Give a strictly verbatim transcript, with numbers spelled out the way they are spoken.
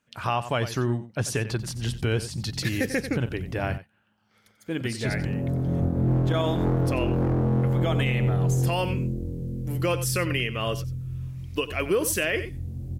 halfway through a sentence and just burst into tears. It's been a big day. It's been a big it's day. Big. Joel, Tom, have we got any emails? Tom, we've got so many emails. Look, I will say,